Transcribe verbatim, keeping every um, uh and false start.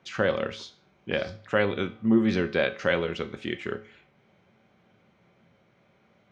Trailers. Yeah, trailer movies are dead. Trailers are the future.